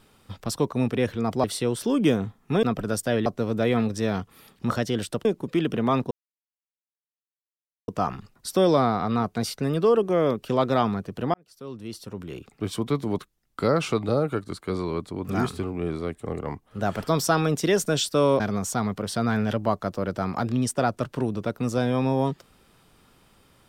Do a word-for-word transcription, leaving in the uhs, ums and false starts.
Поскольку мы приехали на плату все услуги, мы нам предоставили водоем, где мы хотели, чтобы мы купили приманку там. Стоила она относительно недорого. Килограмм этой приманки стоил двести рублей. То есть вот это вот каша, да, как ты сказал, это вот двести да. рублей за килограмм. Да, притом самое интересное, что, наверное, самый профессиональный рыбак, который там администратор пруда, так назовем его,